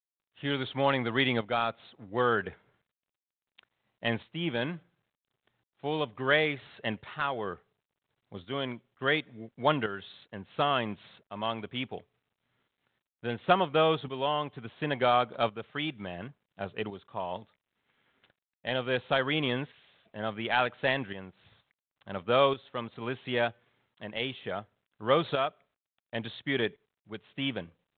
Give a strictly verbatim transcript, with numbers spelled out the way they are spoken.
hear this morning the reading of God's Word. And Stephen, full of grace and power, was doing great wonders and signs among the people. Then some of those who belonged to the synagogue of the freedmen, as it was called, and of the Cyrenians, and of the Alexandrians, and of those from Cilicia and Asia, rose up and disputed with Stephen,